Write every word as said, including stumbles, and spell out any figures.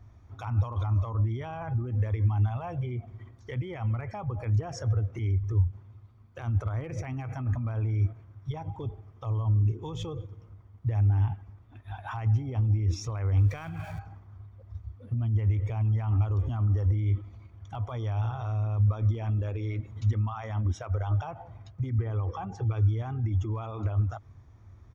kantor-kantor dia, duit dari mana lagi. Jadi ya mereka bekerja seperti itu. Dan terakhir saya ingatkan kembali, Yakut tolong diusut dana haji yang diselewengkan, menjadikan yang harusnya menjadi apa ya bagian dari jemaah yang bisa berangkat dibelokkan, sebagian dijual dalam